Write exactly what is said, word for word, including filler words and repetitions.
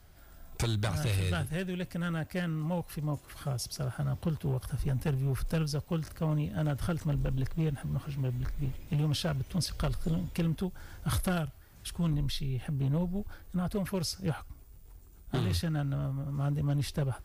في البعثة هذه. في البعثة هذه، ولكن أنا كان موقفي موقف خاص بصراحة. أنا قلت وقتها في انترفيو في التلفزة، قلت كوني أنا دخلت من الباب الكبير نحب نخرج من الباب الكبير. اليوم الشعب التونسي قال كلمته، اختار شكون نمشي يحب ينوبه، نعطيهم فرصة يحكم. علاش أنا ما عندي مانيش تبع